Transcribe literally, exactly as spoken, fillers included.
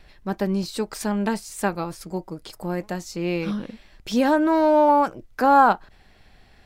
また日食さんらしさがすごく聞こえたし、はい、ピアノが